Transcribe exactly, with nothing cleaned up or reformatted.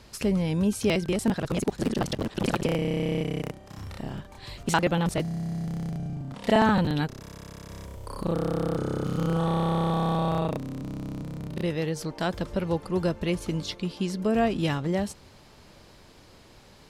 Последняя эмисия ес би эс на hrvatkom jeziku iz Zagreba nam se dan nakon objave rezultata prvog kruga predsjedničkih izbora javlja